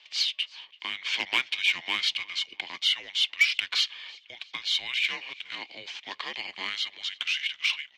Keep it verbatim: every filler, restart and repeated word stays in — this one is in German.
ist ein vermeintlicher Meister des Operationsbestecks und als solcher hat er auf makabere Weise Musikgeschichte geschrieben.